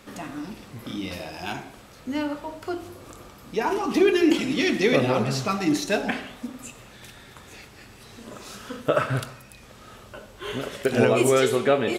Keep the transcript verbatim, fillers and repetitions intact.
down. Yeah. No, I'll put... Yeah, I'm not doing anything. You're doing it. I'm just standing still. That's a bit more like words or gummies.